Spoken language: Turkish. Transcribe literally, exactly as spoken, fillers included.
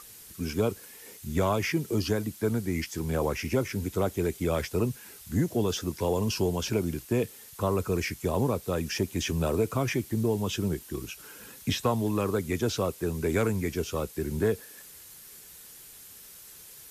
Rüzgar yağışın özelliklerini değiştirmeye başlayacak. Çünkü Trakya'daki yağışların büyük olasılıkla havanın soğumasıyla birlikte karla karışık yağmur, hatta yüksek kesimlerde kar şeklinde olmasını bekliyoruz. İstanbullarda gece saatlerinde, yarın gece saatlerinde